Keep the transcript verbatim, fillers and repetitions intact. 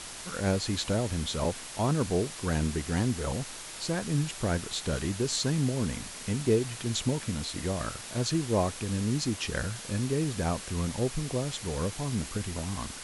as he styled himself, Honorable Granby Granville, sat in his private study this same morning, engaged in smoking a cigar, as he rocked in an easy chair and gazed out through an open glass door upon the pretty lawn.